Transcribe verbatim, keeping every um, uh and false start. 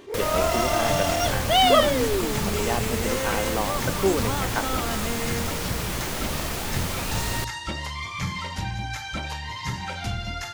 เดี๋ยวให้คุณลูกค้าจะทำการขออนุญาตให้คุณลูกค้ารอสักครู่หนึ่งนะครับ